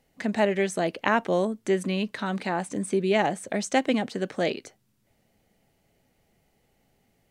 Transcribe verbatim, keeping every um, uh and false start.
Competitors like Apple, Disney, Comcast, and C B S are stepping up to the plate.